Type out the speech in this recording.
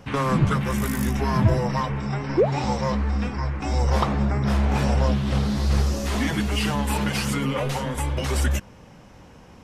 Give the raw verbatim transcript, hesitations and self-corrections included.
Jump up and you want more hot, more hot, more hot, more hot. Il y a des chances, mais je suis là, avance, on va s'équiper.